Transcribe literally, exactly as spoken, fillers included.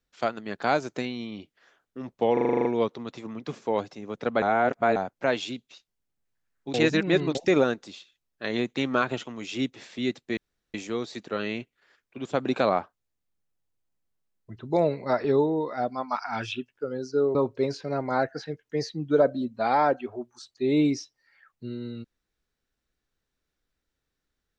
na minha casa tem um polo automotivo muito forte. Eu vou trabalhar para Jeep. Os chineses mesmo Stellantis. Aí tem marcas como Jeep, Fiat, Peugeot, Citroën, tudo fabrica lá. Muito bom. Eu, a, a Jeep, pelo menos, eu, eu penso na marca, eu sempre penso em durabilidade, robustez, um